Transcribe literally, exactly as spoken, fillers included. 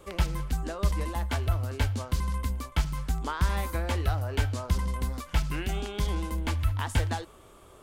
Love you like a lollipop, my girl lollipop. Mm, I said I'll